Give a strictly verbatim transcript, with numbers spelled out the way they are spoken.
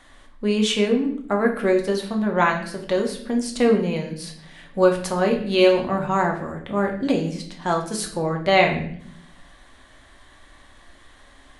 We assume are recruited from the ranks of those Princetonians who have taught Yale or Harvard, or at least held the score down.